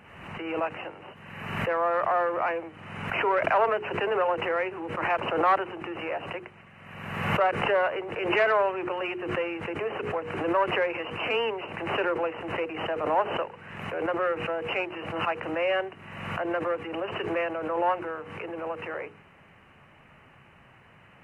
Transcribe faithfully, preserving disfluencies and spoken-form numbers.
the elections. There are, are, I'm sure, elements within the military who perhaps are not as enthusiastic, but uh, in, in general, we believe that they, they do support them. The military has changed considerably since eighty-seven also. There are a number of uh, changes in high command. A number of the enlisted men are no longer in the military.